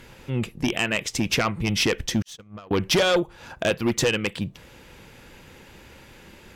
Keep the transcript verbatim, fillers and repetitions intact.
the N X T Championship to Samoa Joe at the return of Mickey